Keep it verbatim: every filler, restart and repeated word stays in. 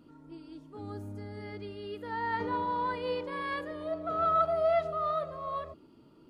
Ich wusste, diese Leute sind wahrlich von